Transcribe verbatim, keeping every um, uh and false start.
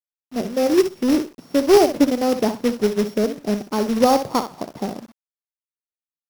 McNally Street, Civil and Criminal Justice Division and Aliwal Park Hotel.